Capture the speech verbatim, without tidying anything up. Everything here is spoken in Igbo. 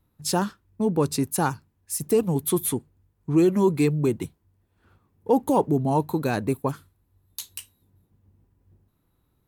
cha n'ụbọchị taa site n'ụtụtụ ruo n'oge mgbede. Oke okpomọkụ ga-adịkwa.